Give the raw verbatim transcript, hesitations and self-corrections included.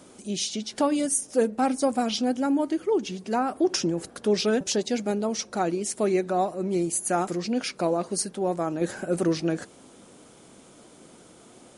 iścić. To jest bardzo ważne dla młodych ludzi, dla uczniów, którzy przecież będą szukali swojego miejsca w różnych szkołach usytuowanych w różnych